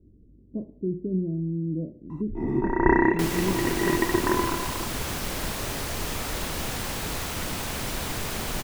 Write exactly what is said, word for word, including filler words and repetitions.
Pak station yang nggak big.